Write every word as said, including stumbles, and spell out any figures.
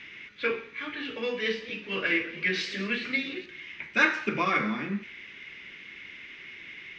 So how does all this equal a Gasuzni? That's the byline.